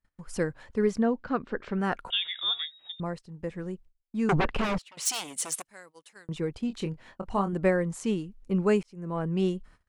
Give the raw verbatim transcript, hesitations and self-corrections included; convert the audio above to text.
Oh, sir, there is no comfort from that, Marston bitterly. You but cast your seeds, as the parable terms your teaching, upon the barren sea, in wasting them on me.